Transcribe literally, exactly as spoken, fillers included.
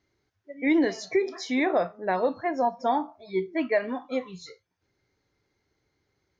Une sculpture la représentant y est également érigée.